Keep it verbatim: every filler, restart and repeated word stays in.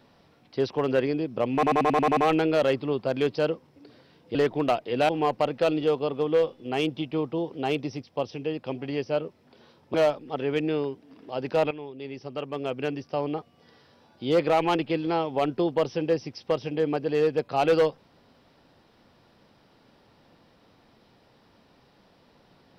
చేసుకోవడం జరిగింది. బ్రహ్మాండంగా రైతులు తరలి వచ్చారు. లేకుండా ఎలా మా పరకాల నియోజకవర్గంలో ninety two to ninety six percentage complete చేశారు. రెవెన్యూ అధికారులను నేను ఈ సందర్భంగా అభినందిస్తా ఉన్నా. ఏ గ్రామానికి వెళ్ళినా one two percentage six percentage మధ్యలో ఏదైతే కాలేదో